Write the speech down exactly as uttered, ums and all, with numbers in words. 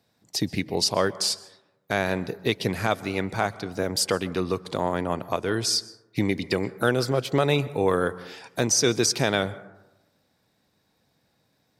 to people's hearts, and it can have the impact of them starting to look down on others who maybe don't earn as much money, or and so this kind of